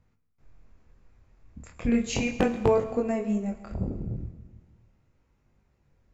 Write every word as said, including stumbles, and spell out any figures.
включи подборку новинок